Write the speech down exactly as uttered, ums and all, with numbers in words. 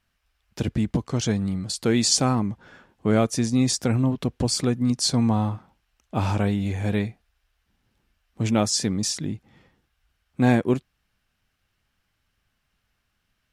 Trpí pokořením, stojí sám, vojáci z něj strhnou to poslední, co má, a hrají hry. Možná si myslí, ne, ur...